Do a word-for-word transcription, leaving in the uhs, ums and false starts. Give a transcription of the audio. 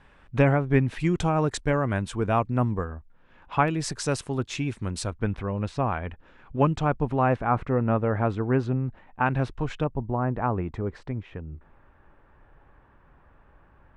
There have been futile experiments without number. Highly successful achievements have been thrown aside. One type of life after another has arisen and has pushed up a blind alley to extinction.